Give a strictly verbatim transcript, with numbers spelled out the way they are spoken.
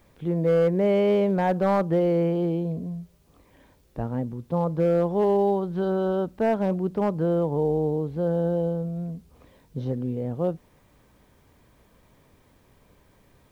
plus m'aimer m'adonder. Par un bouton de rose, par un bouton de rose, je lui ai refait